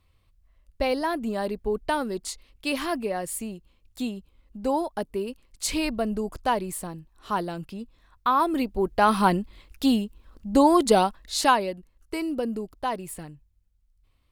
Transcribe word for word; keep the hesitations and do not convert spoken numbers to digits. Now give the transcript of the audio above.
ਪਹਿਲਾਂ ਦੀਆਂ ਰਿਪੋਰਟਾਂ ਵਿੱਚ ਕਿਹਾ ਗਿਆ ਸੀ ਕਿ ਦੋ ਅਤੇ ਛੇ ਬੰਦੂਕਧਾਰੀ ਸਨ, ਹਾਲਾਂਕਿ ਆਮ ਰਿਪੋਰਟਾਂ ਹਨ ਕਿ ਦੋ ਜਾਂ ਸ਼ਾਇਦ ਤਿੰਨ ਬੰਦੂਕਧਾਰੀ ਸਨ।